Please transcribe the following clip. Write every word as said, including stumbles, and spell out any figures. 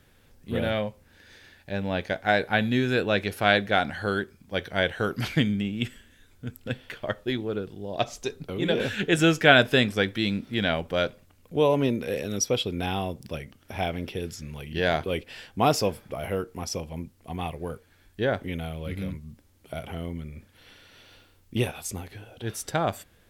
you right. know? And like, I, I knew that like if I had gotten hurt, like I had hurt my knee, like Carly would have lost it. Oh, you know, yeah. It's those kind of things like being, you know, but. Well, I mean, and especially now, like having kids and like, yeah, like myself, I hurt myself. I'm, I'm out of work. Yeah. You know, like mm-hmm. I'm at home and yeah, that's not good. It's tough.